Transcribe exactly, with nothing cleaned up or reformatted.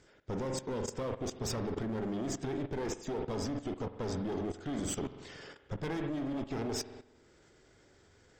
Падаць у адстаўку з пасады прэм'ер-міністра і перайсці ў апазіцыю, каб пазбегнуць крызісу. Папярэднія вынікі галасавання